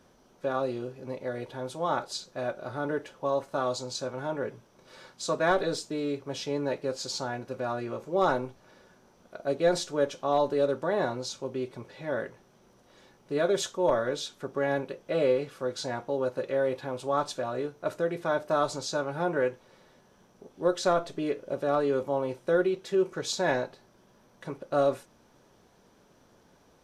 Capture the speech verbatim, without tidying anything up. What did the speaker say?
value in the area times watts at one hundred twelve thousand seven hundred. So that is the machine that gets assigned the value of one, against which all the other brands will be compared. The other scores for brand A, for example, with the area times watts value of thirty-five thousand seven hundred, works out to be a value of only thirty-two percent of